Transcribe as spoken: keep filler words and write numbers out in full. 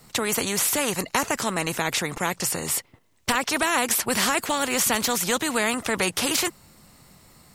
factories that use safe and ethical manufacturing practices. Pack your bags with high-quality essentials you'll be wearing for vacation